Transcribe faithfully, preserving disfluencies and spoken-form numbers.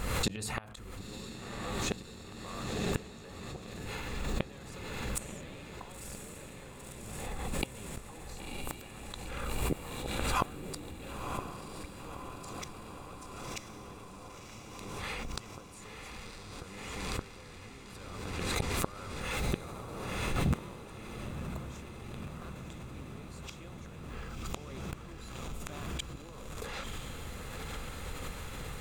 to just have to